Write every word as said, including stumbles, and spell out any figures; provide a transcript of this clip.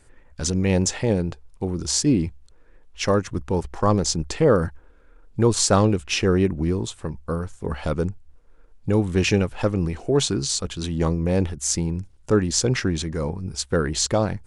as a man's hand over the sea, charged with both promise and terror, no sound of chariot wheels from earth or heaven, no vision of heavenly horses such as a young man had seen thirty centuries ago in this very sky.